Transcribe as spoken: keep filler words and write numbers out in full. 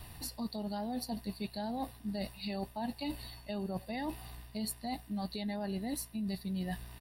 Es otorgado el certificado de Geoparque Europeo, este no tiene validez indefinida.